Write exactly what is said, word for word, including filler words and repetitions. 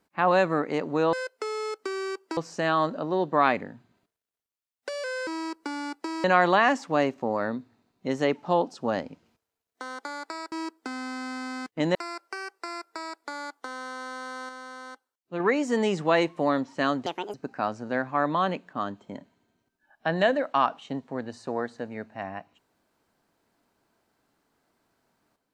However, it will sound a little brighter. And our last waveform is a pulse wave. And the reason these waveforms sound different is because of their harmonic content. Another option for the source of your patch